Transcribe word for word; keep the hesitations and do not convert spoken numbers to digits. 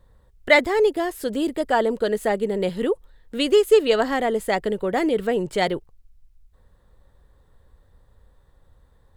ప్రధానిగా సుదీర్ఘకాలం కొనసాగిన నెహ్రూ, విదేశీ వ్యవహారాల శాఖను కూడా నిర్వహించారు.